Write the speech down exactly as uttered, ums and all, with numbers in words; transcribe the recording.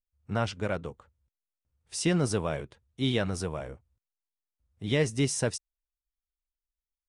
Наш городок. Все называют, и я называю. Я здесь совсем